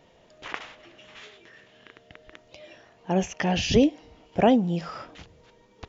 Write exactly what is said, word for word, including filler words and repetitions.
расскажи про них